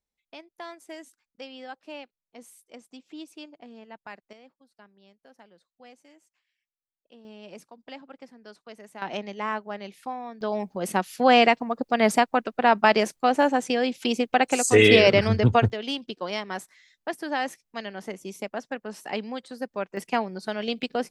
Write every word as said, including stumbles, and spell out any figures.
Entonces, debido a que es, es difícil eh, la parte de juzgamiento, o sea, los jueces, eh, es complejo porque son dos jueces a- en el agua, en el fondo, un juez afuera, como que ponerse de acuerdo para varias cosas ha sido difícil para que lo Sí, consideren un deporte olímpico y además, pues tú sabes, bueno, no sé si sepas, pero pues hay muchos deportes que aún no son olímpicos